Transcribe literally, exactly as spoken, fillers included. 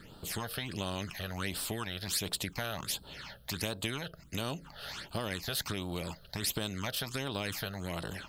four feet long, and weigh forty to sixty pounds. Did that do it? No? All right, this clue will. They spend much of their life in water.